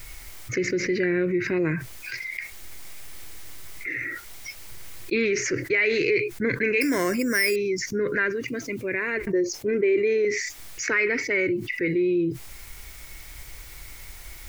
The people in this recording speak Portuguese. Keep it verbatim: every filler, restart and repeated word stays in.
Não sei se você já ouviu falar. Isso. E aí, ninguém morre, mas no, nas últimas temporadas, um deles sai da série. Tipo, ele...